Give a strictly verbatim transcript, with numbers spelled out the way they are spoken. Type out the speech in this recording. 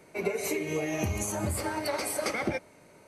That shit.